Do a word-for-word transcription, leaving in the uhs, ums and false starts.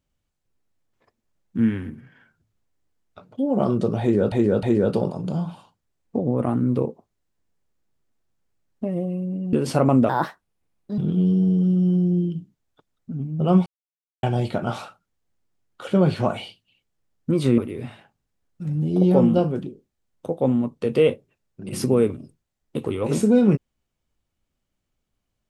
うん。ポーランドのヘリは、ヘリは、ヘリはどうなんだ？ポーランド。えー、サラマンダー。あ、うーん。サラマンダーじゃないかな。これは弱い。にじゅうよん竜。にじゅうよんダブリュー。ココン持ってて、エスごエム。結構弱い。エスごエム